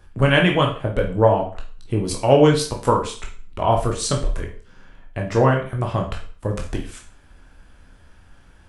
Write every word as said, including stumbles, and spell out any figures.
When anyone had been wronged, he was always the first to offer sympathy and join in the hunt for the thief.